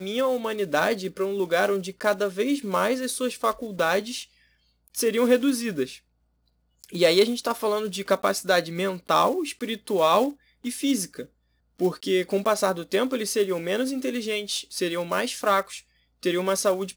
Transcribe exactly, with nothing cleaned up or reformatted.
a humanidade para um lugar onde cada vez mais as suas faculdades seriam reduzidas. E aí a gente está falando de capacidade mental, espiritual e física. Porque com o passar do tempo eles seriam menos inteligentes, seriam mais fracos, teriam uma saúde